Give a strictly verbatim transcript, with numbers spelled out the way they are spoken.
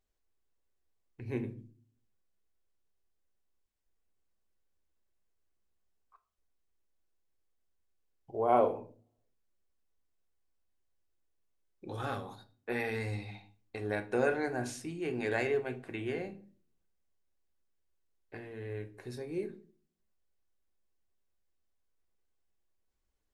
Ujú. Wow, wow. Eh, en la torre nací, en el aire me crié. Eh, ¿qué seguir?